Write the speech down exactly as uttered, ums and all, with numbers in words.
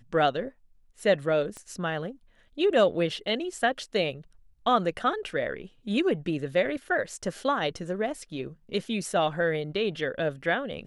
brother," said Rose, smiling. "You don't wish any such thing. On the contrary, you would be the very first to fly to the rescue if you saw her in danger of drowning."